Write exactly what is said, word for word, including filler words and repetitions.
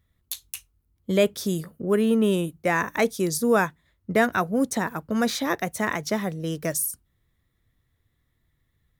Lekki wuri ne da ake zuwa don a huta a kuma shaƙata a jihar Legas.